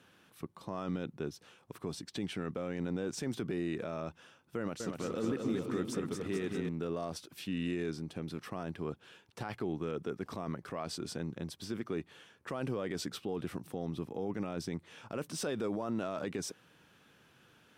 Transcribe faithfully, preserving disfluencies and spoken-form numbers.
for climate. There's, of course, Extinction Rebellion, and there seems to be uh, very much, very much a, a litany of groups that have appeared in the last few years in terms of trying to uh, tackle the, the, the climate crisis and, and specifically trying to, I guess, explore different forms of organising. I'd have to say the one, uh, I guess,